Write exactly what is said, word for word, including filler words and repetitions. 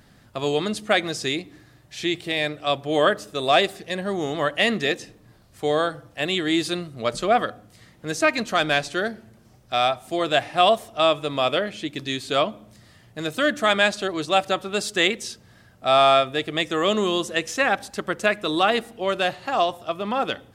of a woman's pregnancy, she can abort the life in her womb or end it for any reason whatsoever. In the second trimester, uh, for the health of the mother, she could do so. In the third trimester, it was left up to the states. Uh, they could make their own rules except to protect the life or the health of the mother.